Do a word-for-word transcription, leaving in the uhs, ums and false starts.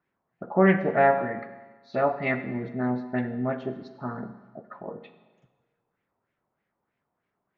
According to Apprig, Southampton was now spending much of his time at court.